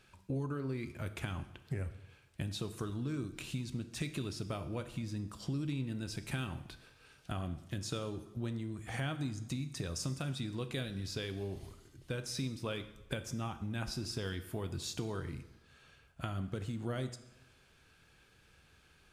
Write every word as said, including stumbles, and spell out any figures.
orderly account. Yeah. And so for Luke, he's meticulous about what he's including in this account. Um, and so when you have these details, sometimes you look at it and you say, well, that seems like that's not necessary for the story. Um, but he writes,